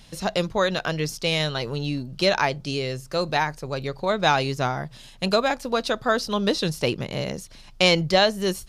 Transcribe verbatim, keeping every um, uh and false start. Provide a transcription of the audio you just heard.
It's important to understand, like, when you get ideas, go back to what your core values are and go back to what your personal mission statement is. And does this